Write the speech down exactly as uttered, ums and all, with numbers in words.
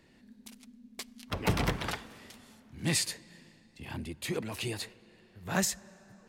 Mist, die haben die Tür blockiert. Was?